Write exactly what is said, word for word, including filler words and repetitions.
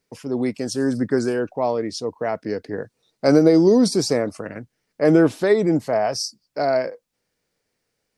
for the weekend series because the air quality is so crappy up here. And then they lose to San Fran, and they're fading fast. Uh,